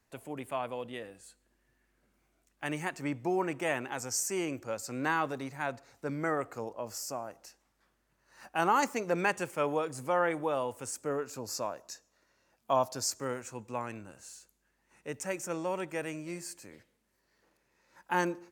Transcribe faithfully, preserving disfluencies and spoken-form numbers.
to forty-five odd years. And he had to be born again as a seeing person now that he'd had the miracle of sight. And I think the metaphor works very well for spiritual sight after spiritual blindness. It takes a lot of getting used to. And